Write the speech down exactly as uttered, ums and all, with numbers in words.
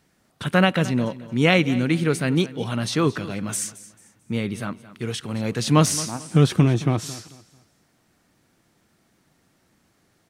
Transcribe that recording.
刀鍛冶の宮入典弘さんにお話を伺います。宮入さん、よろしくお願いいたします。よろしくお願いします。